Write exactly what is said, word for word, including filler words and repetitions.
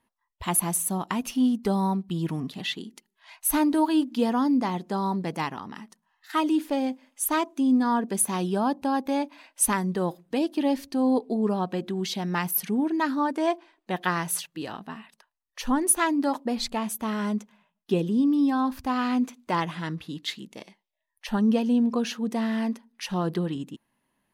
پس از ساعتی دام بیرون کشید. صندوقی گران در دام به در آمد. خلیفه صد دینار به صیاد داده، صندوق بگرفت و او را به دوش مسرور نهاده به قصر بیاورد. چون صندوق بشکستند، گلیمی یافتند در هم پیچیده. چون گلیم گشودند، چادری دید.